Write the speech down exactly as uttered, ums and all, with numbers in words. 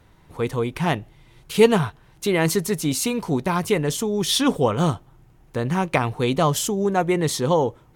回头一看，天哪，竟然是自己辛苦搭建的树屋失火了。等他赶回到树屋那边的时候，